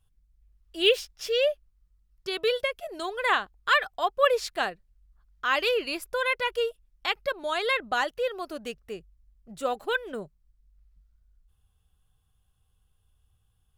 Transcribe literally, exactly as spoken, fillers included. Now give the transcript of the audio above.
ইস, ছিঃ! টেবিলটা কি নোংরা আর অপরিষ্কার, আর এই রেস্তোরাঁটাকেই একটা ময়লার বালতির মতো দেখতে। জঘন্য!